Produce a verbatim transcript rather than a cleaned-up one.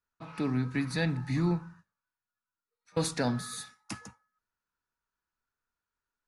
to represent Beau Frostums.